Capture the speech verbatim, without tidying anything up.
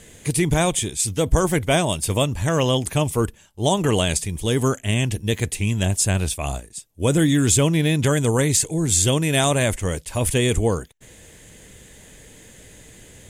Nicotine pouches, the perfect balance of unparalleled comfort, longer-lasting flavor, and nicotine that satisfies. Whether you're zoning in during the race or zoning out after a tough day at work,